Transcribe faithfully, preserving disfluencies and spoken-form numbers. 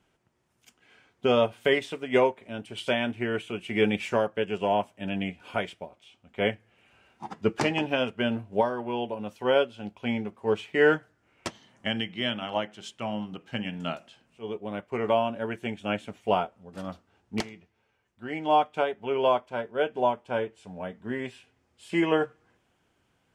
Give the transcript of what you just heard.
the face of the yoke and to sand here so that you get any sharp edges off and any high spots. Okay. The pinion has been wire willed on the threads and cleaned, of course, here. And again, I like to stone the pinion nut so that when I put it on, everything's nice and flat. We're going to need green Loctite, blue Loctite, red Loctite, some white grease, sealer,